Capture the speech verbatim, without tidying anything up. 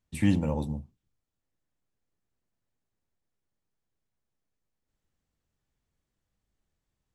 utilise malheureusement.